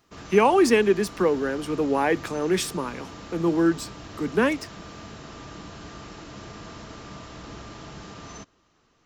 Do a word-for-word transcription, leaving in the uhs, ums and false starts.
He always ended his programs with a wide, clownish smile and the words, "Good night."